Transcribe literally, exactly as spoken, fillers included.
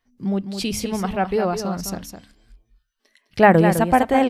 muchísimo, muchísimo más rápido, rápido vas a avanzar. Vas a avanzar. Claro, claro, y esa, y esa parte, parte